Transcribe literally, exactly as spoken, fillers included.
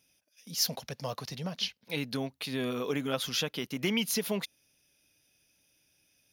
ils sont complètement à côté du match. Et donc, euh, Ole Gunnar Solskjaer qui a été démis de ses fonctions